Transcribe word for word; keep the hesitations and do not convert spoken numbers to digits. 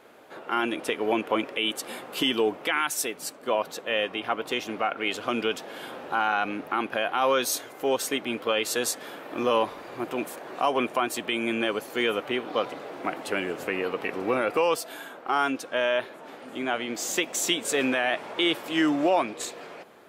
and it can take a one point eight kilo gas. It's got uh, the habitation battery is one hundred um, ampere hours, four sleeping places. Although I don't, I wouldn't fancy being in there with three other people. Well, it might be too many with three other people, wouldn't it, of course. And uh, you can have even six seats in there if you want.